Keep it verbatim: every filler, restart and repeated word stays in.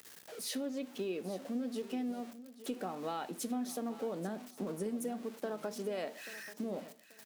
正直もうこの受験の期間は一番下の子なもう全然ほったらかしで、も